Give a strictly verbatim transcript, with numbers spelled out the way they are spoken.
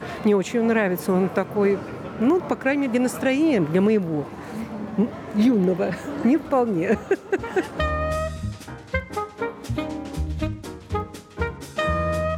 Мне очень нравится, он такой, ну, по крайней мере, для настроения, для моего юного, не вполне.